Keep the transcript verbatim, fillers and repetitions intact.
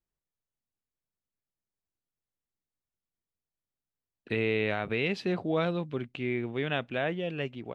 Eh, a veces he jugado porque voy a una playa en la que igual